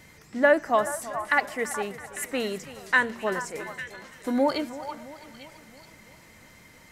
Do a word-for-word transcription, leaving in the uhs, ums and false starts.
Low cost, accuracy, speed and quality. For more information